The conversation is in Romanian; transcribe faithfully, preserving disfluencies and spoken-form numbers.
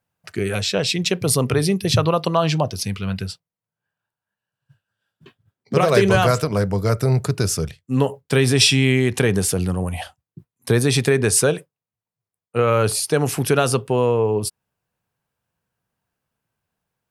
că e așa și începe să-mi prezinte și a durat un an jumate să implementez. Practic, da, l-ai, băgat, am... l-ai băgat în câte săli? Nu, treizeci și trei de săli în România. treizeci și trei de săli. Sistemul funcționează pe